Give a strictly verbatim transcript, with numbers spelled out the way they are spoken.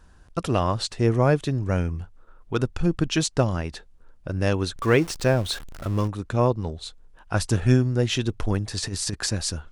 At last he arrived in Rome, where the Pope had just died, and there was great doubt among the cardinals as to whom they should appoint as his successor.